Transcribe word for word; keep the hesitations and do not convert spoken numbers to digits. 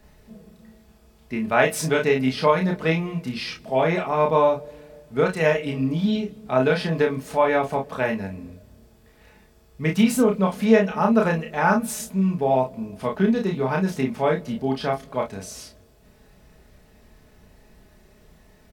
Den Weizen wird er in die Scheune bringen, die Spreu aber wird er in nie erlöschendem Feuer verbrennen. Mit diesen und noch vielen anderen ernsten Worten verkündete Johannes dem Volk die Botschaft Gottes.